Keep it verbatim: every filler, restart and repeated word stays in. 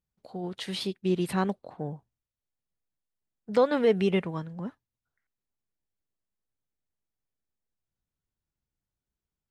고 주식 미리 사놓고. 너는 왜 미래로 가는 거야?